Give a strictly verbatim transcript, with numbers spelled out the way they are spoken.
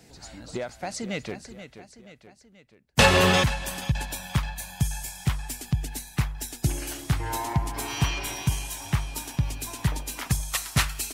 They are fascinated.